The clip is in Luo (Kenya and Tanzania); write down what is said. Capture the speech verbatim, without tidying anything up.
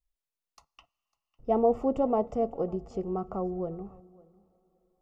Yamo futo matek odiechieng' ma kawuono